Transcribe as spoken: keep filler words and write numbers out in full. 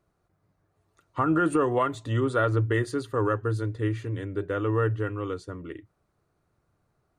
Hundreds were once used as a basis for representation in the Delaware General Assembly.